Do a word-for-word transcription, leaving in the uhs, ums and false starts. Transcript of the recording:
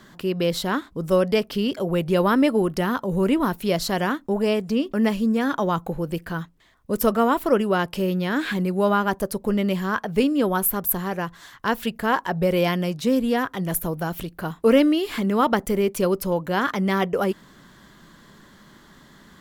kĩmbeca, ũthondeki, wendia wa mĩgũnda, ũhũri wa biacara, ũgendi, na hinya wa kũhũthĩka. Ũtonga wa bũrũri wa Kenya nĩguo wa gatatũ kũneneha thĩinĩ wa Sub-Sahara Africa mbere ya Nigeria na South Africa. Ũrĩmi nĩ wambatĩrĩtie ũtonga na andũ